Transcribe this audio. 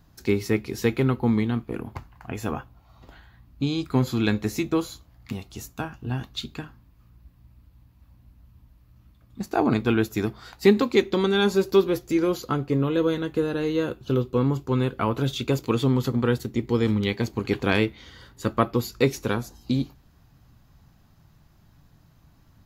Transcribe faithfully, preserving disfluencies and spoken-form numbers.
que sé, que sé que no combinan, pero ahí se va. Y con sus lentecitos. Y aquí está la chica. Está bonito el vestido. Siento que de todas maneras estos vestidos, aunque no le vayan a quedar a ella, se los podemos poner a otras chicas. Por eso me gusta comprar este tipo de muñecas, porque trae zapatos extras y